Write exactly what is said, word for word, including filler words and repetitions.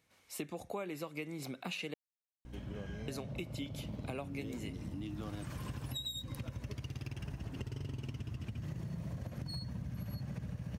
C'est pourquoi les organismes H L M ont une raison éthique à l'organiser.